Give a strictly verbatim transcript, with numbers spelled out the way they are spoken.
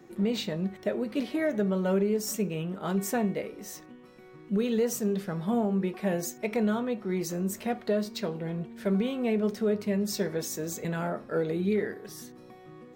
mission that we could hear the melodious singing on Sundays. We listened from home because economic reasons kept us children from being able to attend services in our early years.